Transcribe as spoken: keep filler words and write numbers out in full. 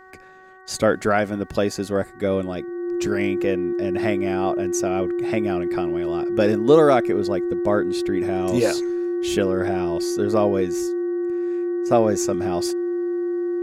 start driving to places where I could go and like drink and, and hang out. And so I would hang out in Conway a lot. But in Little Rock, it was like the Barton Street house, yeah. Schiller house. There's always, it's always some house